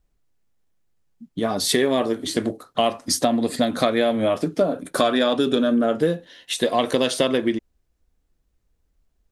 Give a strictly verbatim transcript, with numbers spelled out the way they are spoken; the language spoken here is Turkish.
Ya şey vardı işte bu art İstanbul'da falan kar yağmıyor artık da kar yağdığı dönemlerde işte arkadaşlarla birlikte